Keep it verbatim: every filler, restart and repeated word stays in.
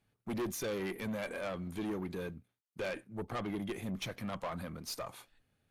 we did say in that um, video we did that we're probably going to get him checking up on him and stuff.